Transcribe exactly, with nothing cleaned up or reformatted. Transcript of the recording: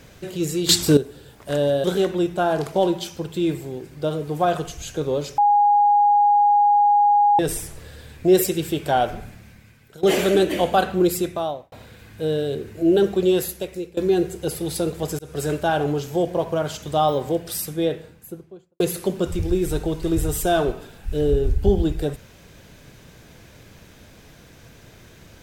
que existe uh, de reabilitar o polidesportivo da, do bairro dos Pescadores nesse, nesse edificado. Relativamente ao Parque Municipal, uh, não conheço tecnicamente a solução que vocês apresentaram, mas vou procurar estudá-la, vou perceber se depois também se compatibiliza com a utilização uh, pública